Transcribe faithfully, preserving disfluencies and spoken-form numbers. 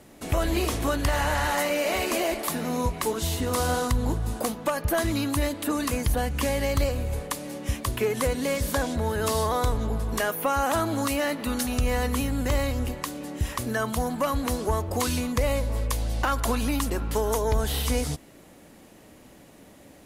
Kumpata nimetuliza kelele, kelele za moyo wangu. Nafahamu ya dunia ni mengi, na muomba Mungu akulinde, akulinde bullshit.